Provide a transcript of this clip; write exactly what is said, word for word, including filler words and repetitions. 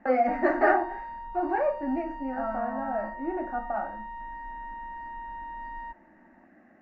But where is the next nearest uh, toilet? You mean the car park?